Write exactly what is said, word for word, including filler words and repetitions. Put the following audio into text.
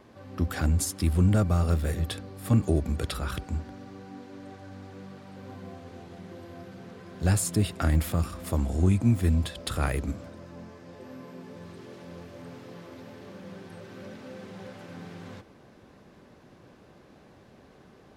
Du kannst die wunderbare Welt von oben betrachten. Lass dich einfach vom ruhigen Wind treiben.